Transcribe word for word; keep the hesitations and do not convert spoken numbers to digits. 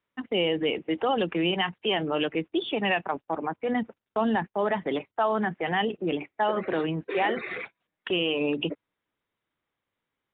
De, de, de todo lo que viene haciendo. Lo que sí genera transformaciones son las obras del Estado Nacional y el Estado Provincial que, que